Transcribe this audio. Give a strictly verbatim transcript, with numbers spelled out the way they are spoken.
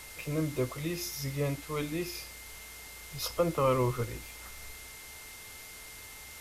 Akken amdakel-is zgant wallen-is yeqqent ɣer ubrid.